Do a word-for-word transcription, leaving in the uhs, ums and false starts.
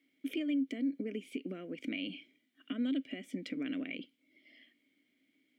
feeling don't really sit well with me. I'm not a person to run away.